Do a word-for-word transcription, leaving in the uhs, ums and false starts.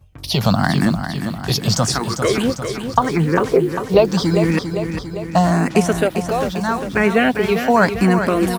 Van Arnhem. Is, is dat zo gekozen? Allereerst wel. Leuk dat jullie... Uh, is dat zo gekozen? Nou, wij zaten hiervoor in een pand